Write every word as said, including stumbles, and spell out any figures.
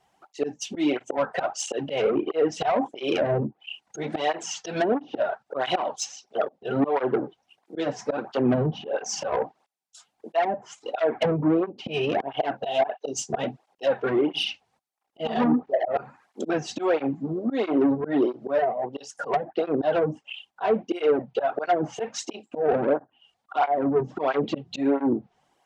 to three and four cups a day is healthy and prevents dementia, or helps, you know, lower the risk of dementia. So that's, uh, and green tea, I have that as my beverage, and mm-hmm. uh, was doing really, really well, just collecting medals. I did, uh, when I was sixty-four, I was going to do